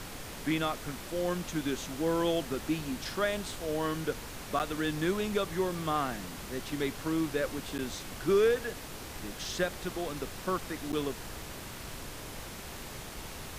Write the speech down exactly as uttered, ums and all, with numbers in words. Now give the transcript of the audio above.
Be not conformed to this world, but be ye transformed by the renewing of your mind, that you may prove that which is good, the acceptable, and the perfect will of God.